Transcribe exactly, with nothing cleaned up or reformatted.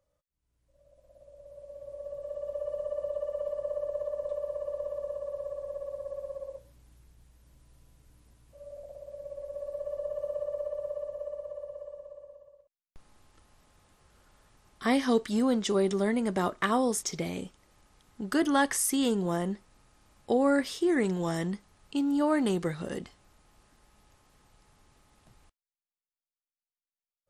I hope you enjoyed learning about owls today. Good luck seeing one, or hearing one, in your neighborhood.